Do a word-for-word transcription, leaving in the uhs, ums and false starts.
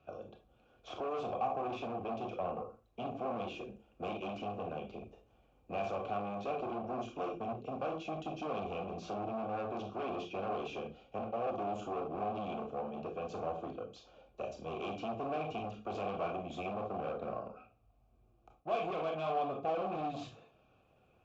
Island. Scores of Operation Vintage Armor. Information, May eighteenth and nineteenth. Nassau County Executive Bruce Blakeman invites you to join him in saluting America's greatest generation and all those who have worn the uniform in defense of our freedoms. That's May eighteenth and nineteenth, presented by the Museum of American Armor. Right here, right now on the phone is